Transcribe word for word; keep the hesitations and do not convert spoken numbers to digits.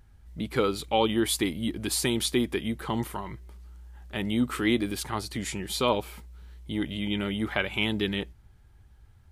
because all your state, the same state that you come from, and you created this Constitution yourself, you you, you know, you had a hand in it.